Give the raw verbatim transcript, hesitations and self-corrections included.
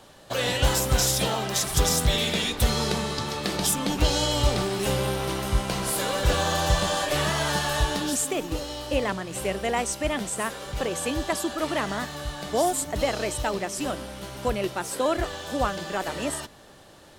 Las naciones, su espíritu, su gloria, su gloria. Ministerio El Amanecer de la Esperanza presenta su programa Voz de Restauración con el pastor Juan Radamés